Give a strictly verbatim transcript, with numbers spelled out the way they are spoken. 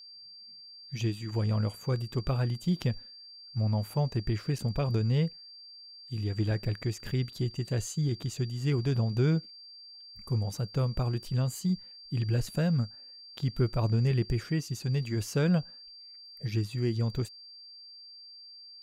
Jésus, voyant leur foi, dit au paralytique, « Mon enfant, tes péchés sont pardonnés. » Il y avait là quelques scribes qui étaient assis et qui se disaient au-dedans d'eux, « Comment cet homme parle-t-il ainsi? Il blasphème. Qui peut pardonner les péchés si ce n'est Dieu seul ?» Jésus ayant aussi